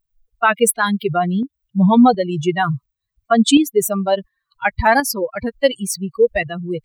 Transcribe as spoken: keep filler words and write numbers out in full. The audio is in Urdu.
پاکستان کے بانی محمد علی جناح پچیس دسمبر اٹھارہ سو اٹھہتر عیسوی کو پیدا ہوئے